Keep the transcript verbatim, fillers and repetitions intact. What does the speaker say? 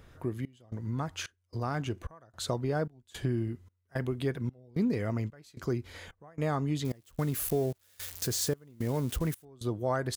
reviews on much larger products, I'll be able to able to get them all in there. I mean, basically, right now I'm using a twenty-four to seventy mil, and twenty-four is the widest